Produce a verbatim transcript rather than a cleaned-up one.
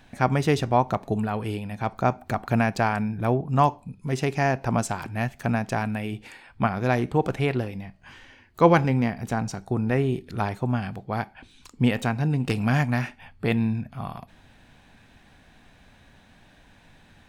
ครับไม่ใช่เฉพาะกับกลุ่มเราเองนะครับกับกับคณาจารย์แล้วนอกไม่ใช่แค่ธรรมศาสตร์นะคณาจารย์ในมหาวิทยาลัยทั่วประเทศเลยเนี่ยก็วันนึงเนี่ยอาจารย์สกุลได้ไลน์เข้ามาบอกว่ามีอาจารย์ท่านนึงเก่งมากนะเป็น